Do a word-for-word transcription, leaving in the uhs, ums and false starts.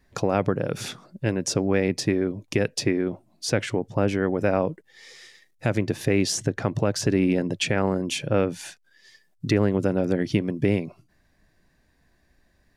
collaborative, and it's a way to get to sexual pleasure without having to face the complexity and the challenge of dealing with another human being.